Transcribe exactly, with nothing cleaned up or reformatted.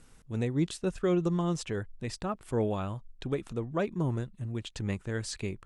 When they reached the throat of the monster, they stopped for a while to wait for the right moment in which to make their escape.